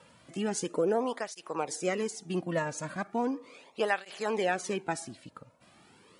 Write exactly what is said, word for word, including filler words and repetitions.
Actividades económicas y comerciales vinculadas a Japón y a la región de Asia y Pacífico.